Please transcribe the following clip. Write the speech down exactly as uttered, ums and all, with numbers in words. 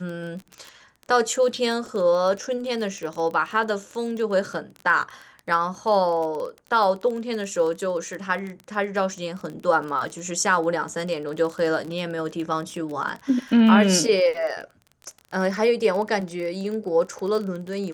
嗯，到秋天和春天的时候吧，它的风就会很大。然后到冬天的时候，就是它日它日照时间很短嘛，就是下午两三点钟就黑了，你也没有地方去玩。嗯、而且，嗯、呃，还有一点，我感觉英国除了伦敦以